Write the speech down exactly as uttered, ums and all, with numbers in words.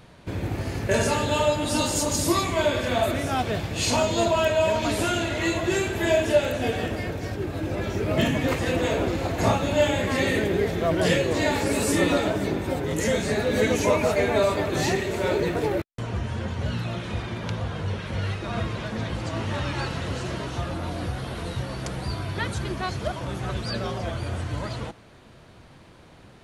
Ezanlarımızı susturmayacağız. Şanlı bayrağımızı indirmeyeceğiz dedik. Bir gecede kadını erkeği kendi yaksısıyla iki yüz elli üç vatan evladımızı şehit verdik. Kaç gün tatlı?